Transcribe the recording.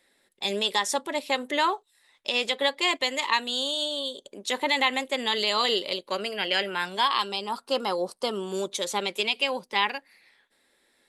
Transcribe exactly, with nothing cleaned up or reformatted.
En mi caso, por ejemplo, eh, yo creo que depende. A mí, yo generalmente no leo el, el cómic, no leo el manga, a menos que me guste mucho. O sea, me tiene que gustar